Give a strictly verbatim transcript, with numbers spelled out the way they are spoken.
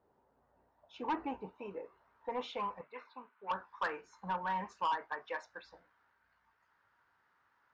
She would be defeated, finishing a distant fourth place in a landslide by Jespersen.